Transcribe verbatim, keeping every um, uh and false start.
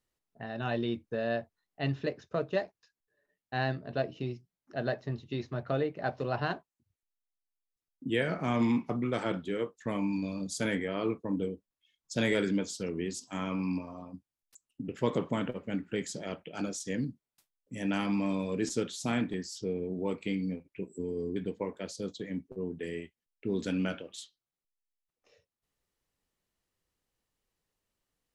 and I lead the Enflix project. Um, I'd like to I'd like to introduce my colleague Abdulahad. Yeah, I'm Abdulahad Diop from uh, Senegal, from the Senegalese Met Service. I'm uh, the focal point of Enflix at ANACIM, and I'm a research scientist uh, working to, uh, with the forecasters to improve the tools and methods.